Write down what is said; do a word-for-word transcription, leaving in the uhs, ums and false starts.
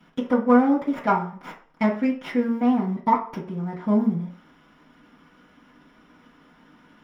If the world is God's, every true man ought to feel at home in it.